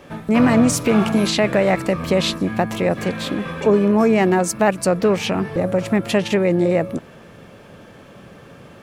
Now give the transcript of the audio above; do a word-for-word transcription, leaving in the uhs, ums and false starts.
Nie ma nic piękniejszego jak te pieśni patriotyczne. Ujmuje nas bardzo dużo, bośmy przeżyły niejedno.